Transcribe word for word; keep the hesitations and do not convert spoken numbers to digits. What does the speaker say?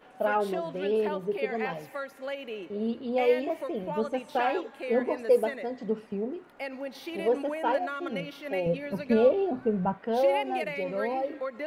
traumas deles e tudo mais. E, e aí, assim, você sai, eu gostei bastante do filme, e você sai assim, é, ok, um filme bacana, de herói,